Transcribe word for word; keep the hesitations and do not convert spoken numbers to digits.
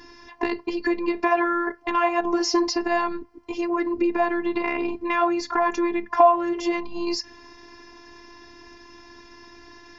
that he couldn't get better, and I had listened to them. He wouldn't be better today. Now he's graduated college, and he's